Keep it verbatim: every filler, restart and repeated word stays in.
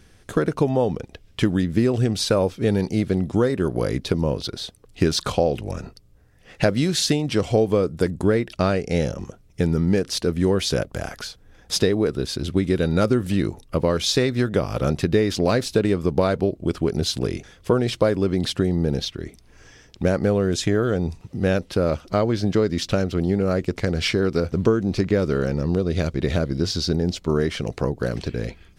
critical moment to reveal himself in an even greater way to Moses, his called one. Have you seen Jehovah, the great I Am, in the midst of your setbacks? Stay with us as we get another view of our Savior God on today's Life Study of the Bible with Witness Lee, furnished by Living Stream Ministry. Matt Miller is here, and Matt, uh, I always enjoy these times when you and I get kind of share the, the burden together, and I'm really happy to have you. This is an inspirational program today.